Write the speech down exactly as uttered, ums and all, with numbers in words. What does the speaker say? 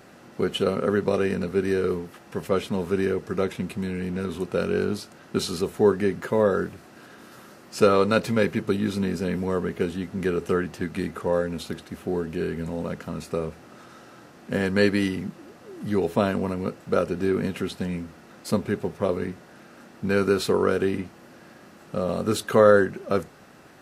which uh, everybody in the video, professional video production community knows what that is. This is a four gig card. So not too many people using these anymore because you can get a thirty-two gig card and a sixty-four gig and all that kind of stuff. And maybe you'll find what I'm about to do interesting. Some people probably know this already. Uh, this card, I've